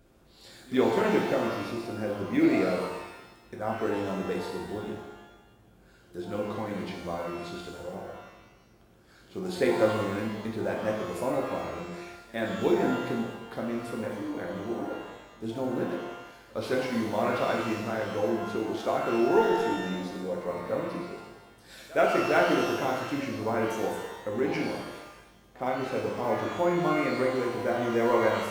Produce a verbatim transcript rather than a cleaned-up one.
The alternative currency system has the beauty of it operating on the basis of bullion. There's no coinage involved in the system at all. So the state doesn't run in, into that neck of the funnel problem, and bullion can come in from everywhere in the world. There's no limit. Essentially, you monetize the entire gold and silver stock of the world through these electronic currency systems. That's exactly what the Constitution provided for originally. Congress had the power to coin money and regulate the value thereof and